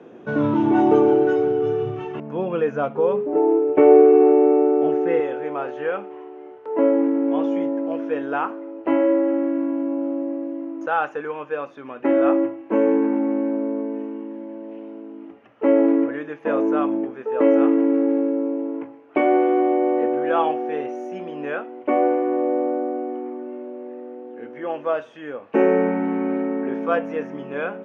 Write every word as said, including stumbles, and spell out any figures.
Pour les accords, on fait Ré majeur, ensuite on fait La. Ça, c'est le renversement de La. Au lieu de faire ça, vous pouvez faire ça. Et puis là, on fait Si mineur. Et puis on va sur le Fa dièse mineur.